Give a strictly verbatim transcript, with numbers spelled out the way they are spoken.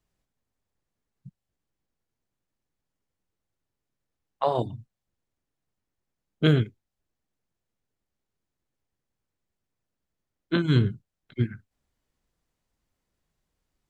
哦，嗯嗯嗯